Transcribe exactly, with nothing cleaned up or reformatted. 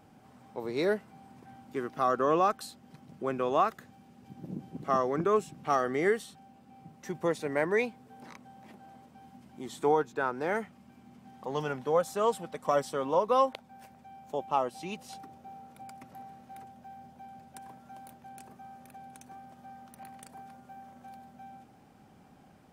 Over here, you have your power door locks, window lock, power windows, power mirrors, two-person memory, your storage down there, aluminum door sills with the Chrysler logo, full power seats,